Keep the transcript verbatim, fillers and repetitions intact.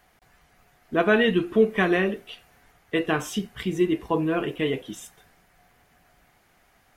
La vallée de Pont-Calelc est un site prisé des promeneurs et kayakistes.